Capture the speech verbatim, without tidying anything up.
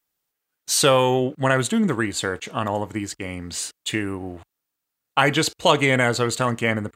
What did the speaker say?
So when I was doing the research on all of these games to, I just plug in, as I was telling Ken in the